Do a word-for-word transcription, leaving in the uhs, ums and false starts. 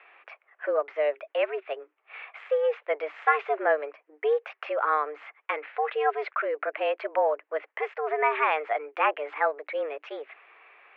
who observed everything, seized the decisive moment, beat to arms, and forty of his crew prepared to board with pistols in their hands and daggers held between their teeth.